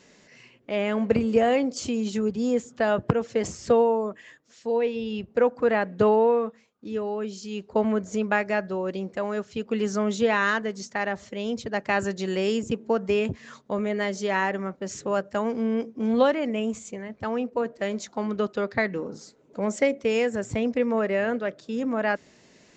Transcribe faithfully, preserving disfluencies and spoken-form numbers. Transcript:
É um brilhante jurista, professor, foi procurador e hoje como desembargador. Então, eu fico lisonjeada de estar à frente da Casa de Leis e poder homenagear uma pessoa tão, um, um lorenense, né, tão importante como o doutor Cardoso. Com certeza, sempre morando aqui, morar